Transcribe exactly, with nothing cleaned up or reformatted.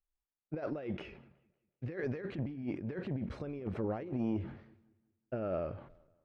that like there there could be there could be plenty of variety uh